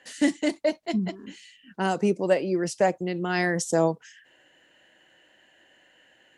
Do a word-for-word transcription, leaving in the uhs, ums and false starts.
mm-hmm. uh, people that you respect and admire. So